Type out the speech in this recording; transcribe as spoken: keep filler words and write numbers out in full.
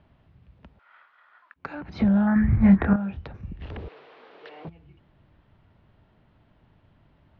Как дела, Эдуард?